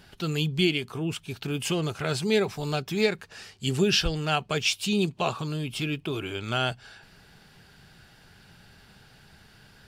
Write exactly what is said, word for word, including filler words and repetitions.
берег русских традиционных размеров он отверг и вышел на почти непаханную территорию, на